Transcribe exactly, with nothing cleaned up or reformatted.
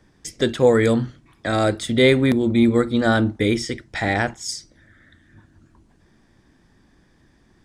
Tutorial. Uh, today we will be working on basic paths.